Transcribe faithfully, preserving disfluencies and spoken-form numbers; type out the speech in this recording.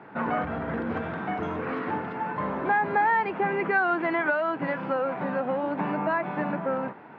My money comes and goes and it rolls and it flows through the holes in the pipes and the clothes.